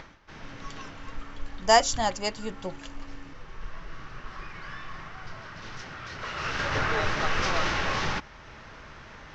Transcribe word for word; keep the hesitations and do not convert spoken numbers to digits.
Дачный ответ ютуб.